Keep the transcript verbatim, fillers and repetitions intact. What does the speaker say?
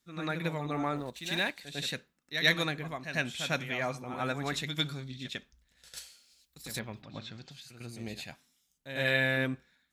nagrywam normalny odcinek, w sensie ja go nagrywam ten przed wyjazdem, ale w momencie jak wy go widzicie, to co ja wam tłumaczę, wy to wszystko rozumiecie.